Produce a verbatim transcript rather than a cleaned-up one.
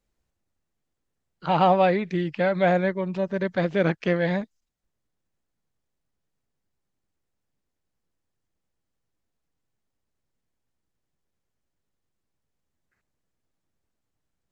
हाँ हाँ भाई ठीक है, मैंने कौन सा तेरे पैसे रखे हुए हैं।